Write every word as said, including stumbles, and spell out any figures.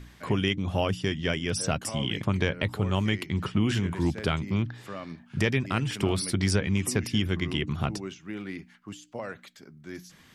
Kollegen Jorge Jair Saty von der Economic Inclusion Group danken, der den Anstoß zu dieser Initiative gegeben hat.